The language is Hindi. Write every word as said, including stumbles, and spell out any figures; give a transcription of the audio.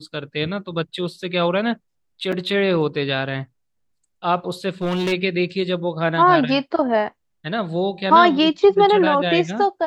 करते हैं ना, तो बच्चे उससे क्या हो रहा है ना, चिड़चिड़े होते जा रहे हैं। आप उससे फोन लेके देखिए जब वो खाना हाँ खा रहे ये हैं, तो है। है ना, वो क्या ना, हाँ वो ये चीज मैंने चिड़चिड़ा नोटिस जाएगा। तो